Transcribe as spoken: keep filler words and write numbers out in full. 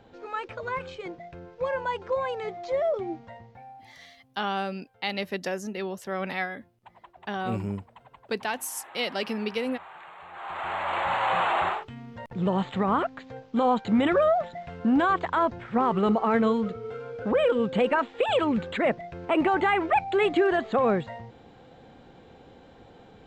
for my collection. What am I going to do? Um, and if it doesn't, it will throw an error. Um, mm-hmm. But that's it. Like in the beginning. Lost rocks? Lost minerals? Not a problem, Arnold. We'll take a field trip and go directly to the source.